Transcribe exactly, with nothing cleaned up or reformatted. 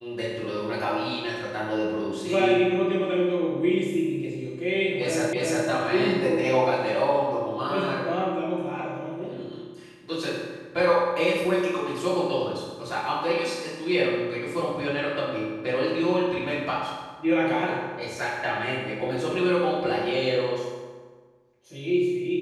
dentro de una cabina tratando de Tú sabes que producir. al mismo tiempo también tuvo Wisin y qué sé yo qué, Esa- Brian, Brian Exactamente, Sandungo. Tego Calderón, Don Pues, Omar. claro, estamos claros, estamos juntos. Ujú. Entonces, pero él fue el que comenzó con todo eso. O sea, aunque ellos estuvieron, porque ellos fueron pioneros también, pero él dio el primer paso. Dio la cara. Exactamente. Comenzó primero con playeros, Sí, sí.